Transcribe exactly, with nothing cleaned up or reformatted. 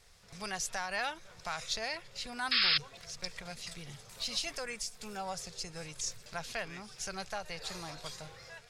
Bună seara, pace și un an bun. Sper că va fi bine. Și ce doriți dumneavoastră, ce doriți? La fel, nu? Sănătatea e cel mai important.